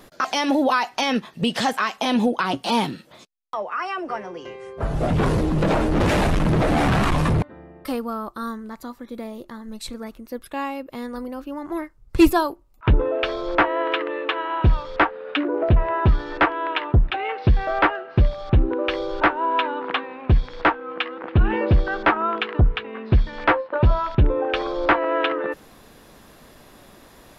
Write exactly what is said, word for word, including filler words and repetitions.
I am who I am because I am who I am. Oh, I am gonna leave. Okay, well, um, that's all for today. Um, make sure to like and subscribe, and let me know if you want more. Peace out!